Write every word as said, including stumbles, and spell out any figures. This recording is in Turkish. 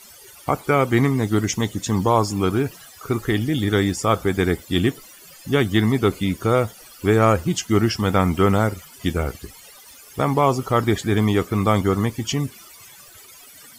Hatta benimle görüşmek için bazıları kırk elli lirayı sarf ederek gelip ya yirmi dakika veya hiç görüşmeden döner giderdi. Ben bazı kardeşlerimi yakından görmek için